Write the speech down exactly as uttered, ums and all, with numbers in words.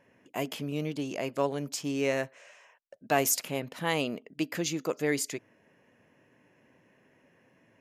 a community, a volunteer-based campaign because you've got very strict